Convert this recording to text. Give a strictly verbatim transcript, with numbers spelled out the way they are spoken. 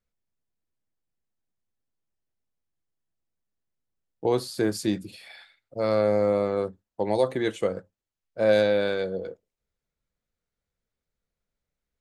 بص يا سيدي. آه هو الموضوع كبير شوية. آه